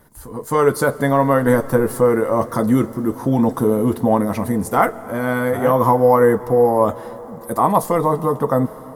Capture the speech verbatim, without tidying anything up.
förutsättningar och möjligheter för ökad djurproduktion och utmaningar som finns där. Jag har varit på ett annat företag klockan